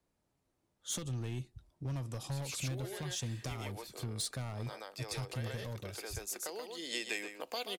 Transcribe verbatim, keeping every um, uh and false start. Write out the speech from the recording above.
Suddenly, one of the hawks made a flashing dive to the sky, attacking the other.